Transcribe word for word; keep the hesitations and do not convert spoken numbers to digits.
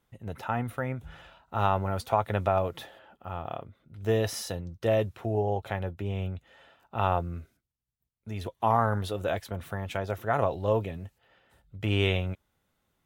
in the time frame. Um, when I was talking about uh, this and Deadpool kind of being um, these arms of the X-Men franchise, I forgot about Logan being